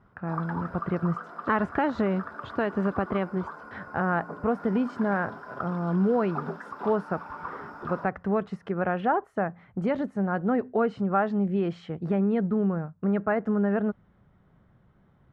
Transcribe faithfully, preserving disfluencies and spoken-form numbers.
Какая у меня потребность? А расскажи, что это за потребность? А, просто лично а, мой способ вот так творчески выражаться держится на одной очень важной вещи. Я не думаю. Мне поэтому, наверное,